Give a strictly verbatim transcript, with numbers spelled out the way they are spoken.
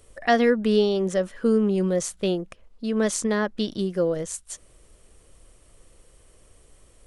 other beings of whom you must think. You must not be egoists.